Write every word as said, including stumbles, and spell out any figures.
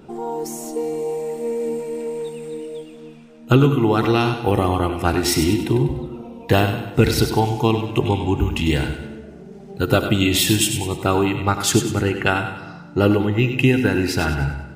Lalu keluarlah orang-orang Farisi itu dan bersekongkol untuk membunuh dia. Tetapi Yesus mengetahui maksud mereka, lalu menyingkir dari sana.